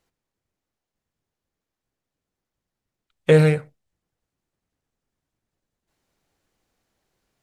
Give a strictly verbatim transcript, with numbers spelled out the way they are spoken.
ايه هي؟